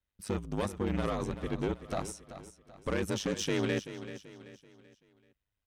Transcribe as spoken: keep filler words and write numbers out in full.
в два с половиной раза передает ТАСС. Произошедшее является